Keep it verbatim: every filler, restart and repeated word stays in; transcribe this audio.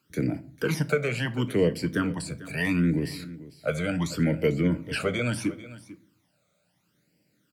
Tarsi ta dažai būtų apsitempusi treningus, atzvimbusi mopedu, išvadinusi